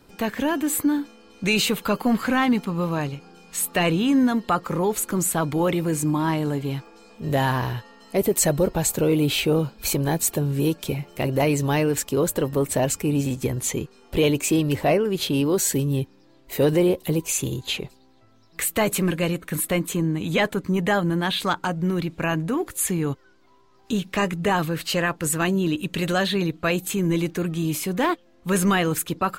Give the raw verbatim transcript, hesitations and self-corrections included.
Так радостно! Да еще в каком храме побывали? В старинном Покровском соборе в Измайлове. Да, этот собор построили еще в семнадцатом веке, когда Измайловский остров был царской резиденцией, при Алексее Михайловиче и его сыне Федоре Алексеевиче. Кстати, Маргарита Константиновна, я тут недавно нашла одну репродукцию, и когда вы вчера позвонили и предложили пойти на литургию сюда, в Измайловский Покров,